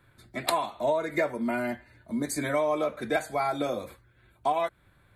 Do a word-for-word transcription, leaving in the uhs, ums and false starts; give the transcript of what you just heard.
and art all together, man. I'm mixing it all up because that's what I love. Art,